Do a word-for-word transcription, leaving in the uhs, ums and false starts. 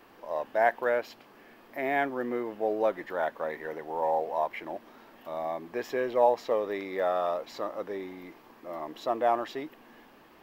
uh, backrest and removable luggage rack right here that were all optional. Um, this is also the uh, sun, the um, Sundowner seat.